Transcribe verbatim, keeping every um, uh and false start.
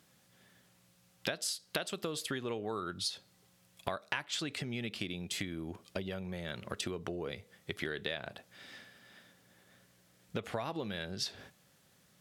That's that's what those three little words are actually communicating to a young man or to a boy if you're a dad. The problem is